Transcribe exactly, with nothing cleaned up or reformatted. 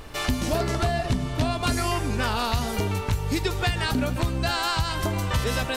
Volver como alumna y tu pena profunda.